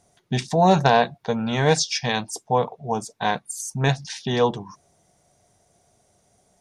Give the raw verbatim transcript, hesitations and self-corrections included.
Before that, the nearest transport was at Smithfield.